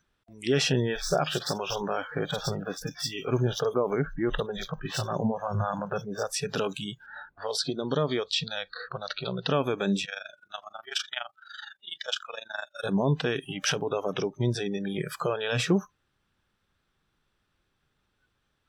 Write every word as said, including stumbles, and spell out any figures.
Jesień jest zawsze w samorządach czasem inwestycji również drogowych. Jutro będzie podpisana umowa na modernizację drogi w Wolskiej Dąbrowie, odcinek ponadkilometrowy, będzie nowa nawierzchnia i też kolejne remonty i przebudowa dróg, między innymi w Kolonie Lesiów.